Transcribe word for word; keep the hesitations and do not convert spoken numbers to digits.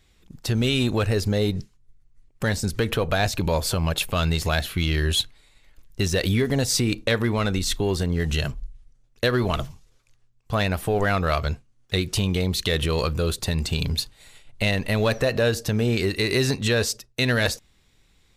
To me, what has made, for instance, Big twelve basketball so much fun these last few years is that you're going to see every one of these schools in your gym, every one of them, playing a full round robin, eighteen-game schedule of those ten teams. And and what that does to me, it, it isn't just interesting